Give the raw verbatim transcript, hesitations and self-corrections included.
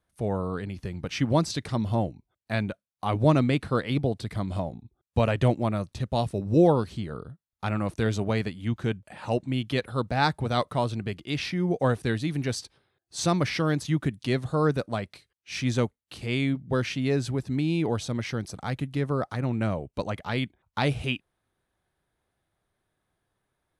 for anything, but she wants to come home. And I want to make her able to come home, but I don't want to tip off a war here. I don't know if there's a way that you could help me get her back without causing a big issue, or if there's even just some assurance you could give her that, like, she's okay where she is with me, or some assurance that I could give her. I don't know. But, like, I I hate